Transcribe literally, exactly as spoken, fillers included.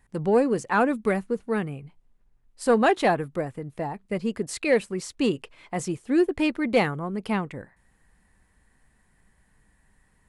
The boy was out of breath with running. So much out of breath, in fact, that he could scarcely speak as he threw the paper down on the counter.